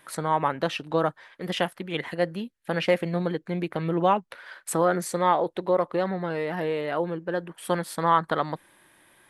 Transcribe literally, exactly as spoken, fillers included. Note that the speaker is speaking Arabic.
صناعة ما عندكش تجارة، انت مش عارف تبيع الحاجات دي. فانا شايف ان هما الاتنين بيكملوا بعض، سواء الصناعة او التجارة قيامهم هي- هيقوم البلد. وخصوصا الصناعة، انت لما